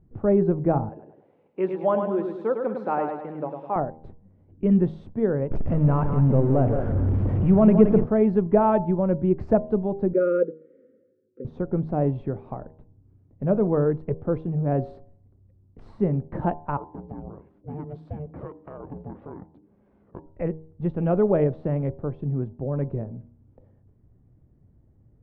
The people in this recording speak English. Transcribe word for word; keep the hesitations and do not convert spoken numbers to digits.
praise of God, is one who is circumcised in the heart, in the spirit, and not in the letter. You want to get the praise of God, you want to be acceptable to God, then circumcise your heart. In other words, a person who has sin cut out of their life. They have a sin cut out of their heart. And just another way of saying a person who is born again.